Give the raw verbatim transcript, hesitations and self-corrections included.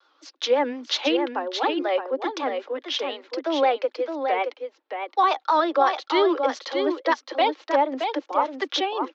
Jem chained by one leg with a ten-foot chain to the leg of his bed. Why, all you got to do is to lift up the bedstead and slip off the chain.